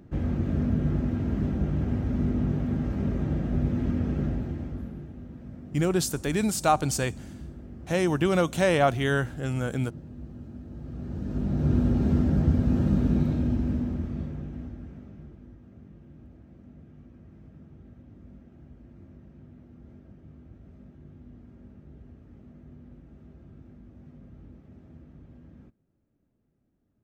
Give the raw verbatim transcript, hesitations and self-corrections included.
You notice that they didn't stop and say, hey, we're doing okay out here in the in the